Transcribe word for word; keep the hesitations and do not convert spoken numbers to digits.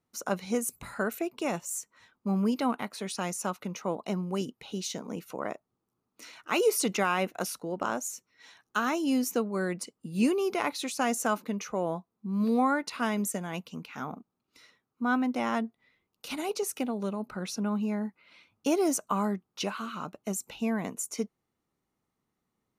of his perfect gifts when we don't exercise self-control and wait patiently for it. I used to drive a school bus. I use the words, you need to exercise self-control more times than I can count. Mom and Dad, can I just get a little personal here? It is our job as parents to